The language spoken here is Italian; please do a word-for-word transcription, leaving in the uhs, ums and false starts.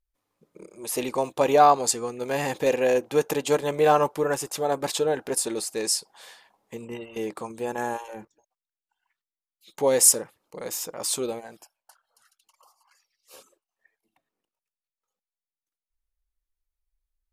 Se li compariamo, secondo me per due o tre giorni a Milano oppure una settimana a Barcellona il prezzo è lo stesso. Quindi conviene. Può essere, può essere, assolutamente.